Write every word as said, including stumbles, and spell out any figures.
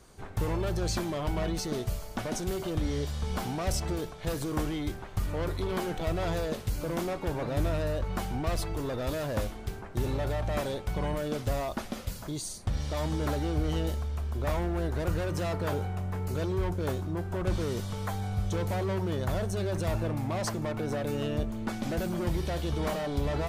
Corona जैसी महामारी से बचने के लिए मास्क है ज़रूरी और इन्होंने ठाना है कोरोना को भगाना है, मास्क को लगाना है। ये लगातार कोरोना योद्धा इस काम में लगे हुए हैं। गाँव में घर घर जाकर, गलियों पे, नुक्कड़ों पे, चौपालों में हर जगह जाकर मास्क बांटे जा रहे हैं। मैडम योगिता के द्वारा लगा